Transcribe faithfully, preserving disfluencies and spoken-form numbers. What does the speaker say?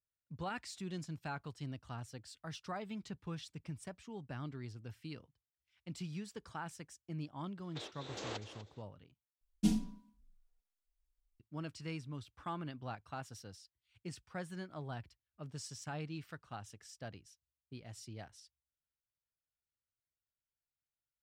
Black students and faculty in the classics are striving to push the conceptual boundaries of the field and to use the classics in the ongoing struggle for racial equality. One of today's most prominent Black classicists is president-elect of the Society for Classics Studies, the S C S.